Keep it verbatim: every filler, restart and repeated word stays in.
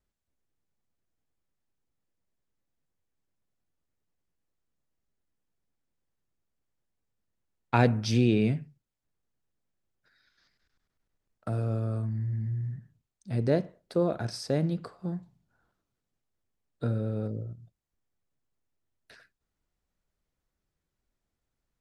A G? Ehm, hai detto arsenico? Eh,